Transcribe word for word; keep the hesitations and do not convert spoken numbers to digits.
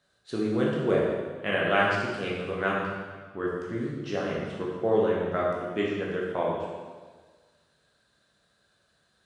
So he went away, and at last he came to a mountain, where three giants were quarrelling about the division of their cauldron.